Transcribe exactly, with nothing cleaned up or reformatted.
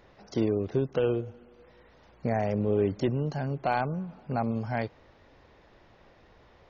Chiều thứ Tư, ngày mười chín tháng tám năm hai